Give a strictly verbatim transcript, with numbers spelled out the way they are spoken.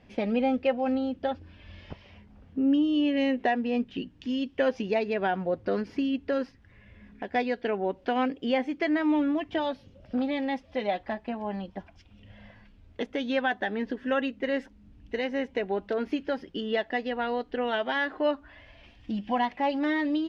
Miren qué bonitos. Miren, también chiquitos y ya llevan botoncitos. Acá hay otro botón y así tenemos muchos. Miren este de acá, qué bonito. Este lleva también su flor y tres, tres este, botoncitos y acá lleva otro abajo. Y por acá hay más, miren.